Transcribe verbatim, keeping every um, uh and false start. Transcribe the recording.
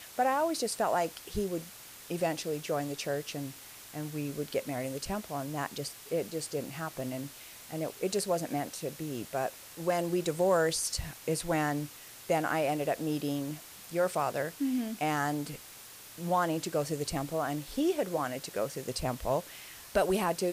But I always just felt like he would eventually join the church and, and we would get married in the temple, and that just, it just didn't happen, and, and it, it just wasn't meant to be. But when we divorced is when then I ended up meeting your father mm-hmm. and wanting to go through the temple, and he had wanted to go through the temple, but we had to